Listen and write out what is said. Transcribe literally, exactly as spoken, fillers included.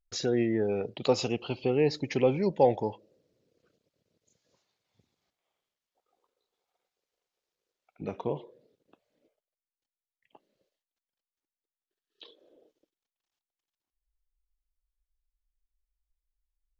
Série, euh, de ta série préférée, est-ce que tu l'as vue ou pas encore? D'accord.